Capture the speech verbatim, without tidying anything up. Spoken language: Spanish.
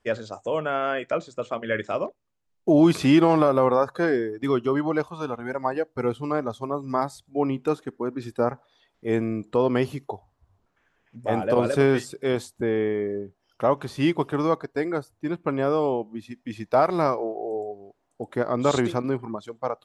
esa zona y tal, si estás familiarizado. Uy, sí, no, la, la verdad es que, digo, yo vivo lejos de la Riviera Maya, pero es una de las zonas más bonitas que puedes visitar en todo México. Vale, vale, porque Entonces, este, claro que sí, cualquier duda que tengas, ¿tienes planeado visi- visitarla o, o, o que andas sí, revisando información para